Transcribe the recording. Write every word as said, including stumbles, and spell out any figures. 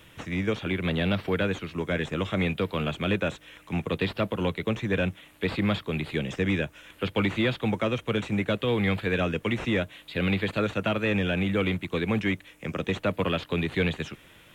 decidido salir mañana fuera de sus lugares de alojamiento con las maletas, como protesta por lo que consideran pésimas condiciones de vida. Los policías convocados por el sindicato Unión Federal de Policía se han manifestado esta tarde en el Anillo Olímpico de Montjuïc en protesta por las condiciones de su...